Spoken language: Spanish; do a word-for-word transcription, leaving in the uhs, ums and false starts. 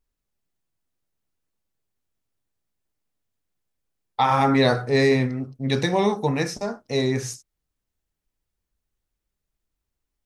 Ah, mira, em, yo tengo algo con esa. Es